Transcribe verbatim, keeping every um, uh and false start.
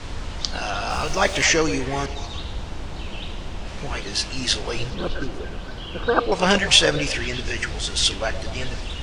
Uh, I'd like to show you one quite as easily. The sample of one hundred seventy-three individuals is selected. The